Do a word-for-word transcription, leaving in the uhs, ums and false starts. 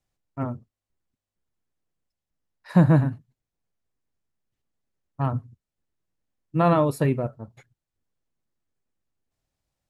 हाँ। हाँ। ना ना, वो सही बात है।